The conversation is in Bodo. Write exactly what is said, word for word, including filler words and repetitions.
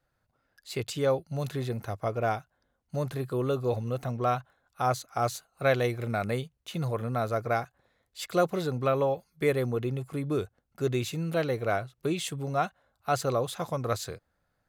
सेथियाव मन्थ्रिजों थाफाग्रा, मन्थ्रिखौ लोगो हमनो थांब्ला आस आस रायलायग्रोनानै थिनहरनो नाजाग्रा, सिख्लाफोरजोंब्लाल' बेरे मोदैनिख्रुइबो गोदैसिन रायलायग्रा बै सुबुङा आसोलाव साखन्द्रासो।